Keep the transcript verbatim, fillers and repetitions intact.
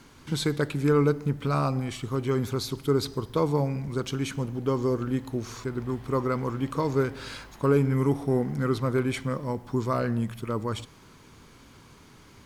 Mieliśmy sobie taki wieloletni plan, jeśli chodzi o infrastrukturę sportową. Zaczęliśmy od budowy Orlików, kiedy był program orlikowy. W kolejnym ruchu rozmawialiśmy o pływalni, która właśnie